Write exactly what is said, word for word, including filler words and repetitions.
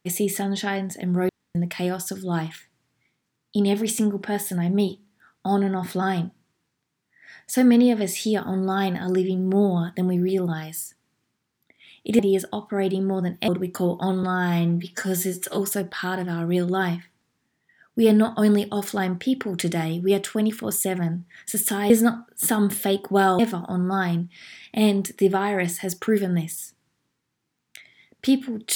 I see sunshines and roses in the chaos of life, in every single person I meet, on and offline. So many of us here online are living more than we realize. It is operating more than ever we call online because it's also part of our real life. We are not only offline people today, we are twenty-four seven. Society is not some fake world ever online, and the virus has proven this. People